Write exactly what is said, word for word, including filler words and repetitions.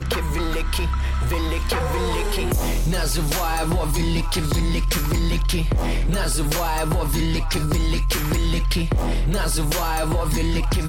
великий, великий, великий. Называй его великий, великий, великий. Называй его великий, великий, великий. Называй его великий.